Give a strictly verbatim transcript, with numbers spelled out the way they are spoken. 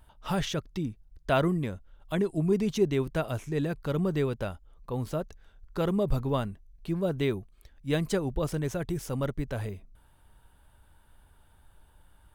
हा शक्ती, तारुण्य आणि उमेदीचे देवता असलेल्या कर्मदेवता कंसात कर्म भगवान किंवा देव यांच्या उपासनेसाठी समर्पित आहे.